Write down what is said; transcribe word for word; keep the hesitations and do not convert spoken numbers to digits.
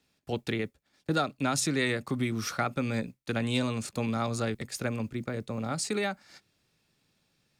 potrieb. Teda násilie akoby už chápeme, teda nie len v tom naozaj extrémnom prípade toho násilia,